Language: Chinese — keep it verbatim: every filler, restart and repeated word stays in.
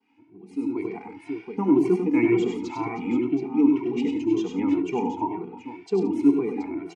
五次会谈。那五次会谈有什么差异？又突又凸显出什么样的状况呢？这五次会谈